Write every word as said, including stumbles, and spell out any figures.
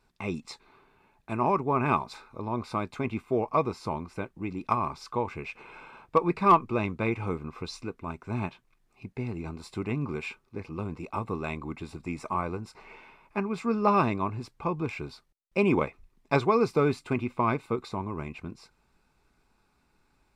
eight. An odd one out, alongside twenty-four other songs that really are Scottish. But we can't blame Beethoven for a slip like that. He barely understood English, let alone the other languages of these islands, and was relying on his publishers. Anyway, as well as those twenty-five folk song arrangements,